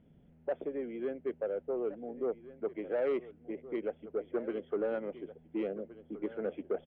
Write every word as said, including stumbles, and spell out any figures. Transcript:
va a ser evidente para todo el mundo lo que ya es, es que la situación venezolana no se sostiene y que es una situación